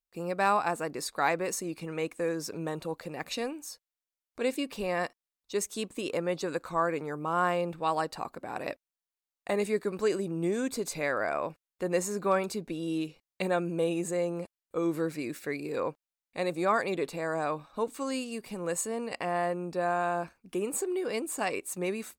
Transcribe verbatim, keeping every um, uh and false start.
talking about as I describe it so you can make those mental connections. But if you can't, just keep the image of the card in your mind while I talk about it. And if you're completely new to tarot, then this is going to be an amazing overview for you. And if you aren't new to tarot, hopefully you can listen and uh, gain some new insights, maybe f-